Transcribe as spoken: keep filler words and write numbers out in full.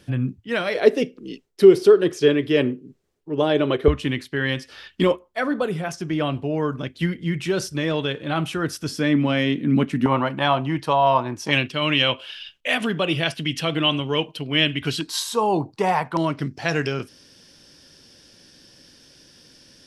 And, you know, I, I think to a certain extent, again, relying on my coaching experience, you know, everybody has to be on board. Like you, you just nailed it. And I'm sure it's the same way in what you're doing right now in Utah and in San Antonio. Everybody has to be tugging on the rope to win because it's so daggone competitive.